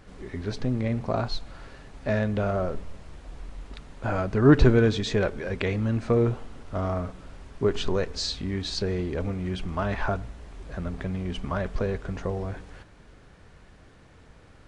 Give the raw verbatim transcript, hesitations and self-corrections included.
existing game class, and uh, uh, the root of it is you set up a game info, uh, which lets you say, I'm going to use my H U D and I'm going to use my player controller.